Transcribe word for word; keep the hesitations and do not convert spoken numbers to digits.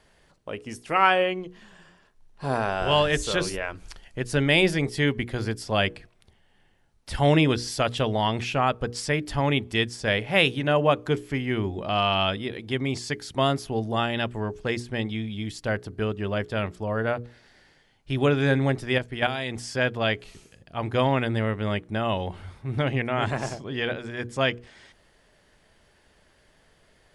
Like, he's trying. Well, it's so, just, yeah. It's amazing, too, because it's like, Tony was such a long shot, but say Tony did say, hey, you know what, good for you. Uh, you give me six months, we'll line up a replacement. You you start to build your life down in Florida. He would have then went to the F B I and said, like, I'm going, and they would have been like, no, no, you're not. You know, it's like...